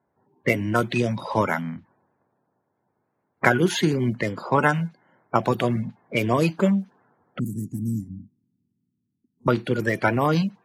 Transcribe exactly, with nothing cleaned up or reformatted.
ten no tienjoran. Calusi un tenjoran, papoton enoicon, turdetanón. Hoy turdetanoi,